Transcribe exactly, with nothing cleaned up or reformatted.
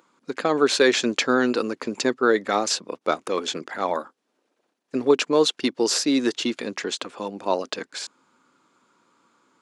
The conversation turned on the contemporary gossip about those in power, in which most people see the chief interest of home politics.